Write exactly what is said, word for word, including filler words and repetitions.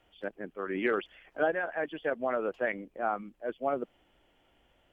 in thirty years. And I, I just have one other thing. Um, as one of the